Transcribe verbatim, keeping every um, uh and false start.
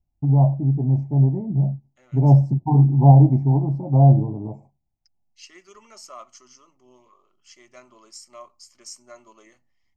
Bu bir aktivite meşgale değil de Evet. biraz sporvari bir şey olursa daha iyi olurlar. Şey durumu nasıl abi çocuğun bu şeyden dolayı, sınav stresinden dolayı?